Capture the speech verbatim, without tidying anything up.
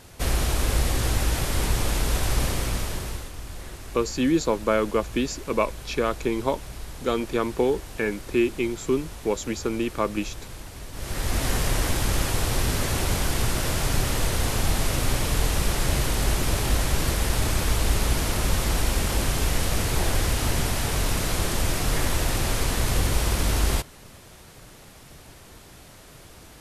A series of biographies about Chia Keng Hock, Gan Thiam Poh and Tay Eng Soon was recently published.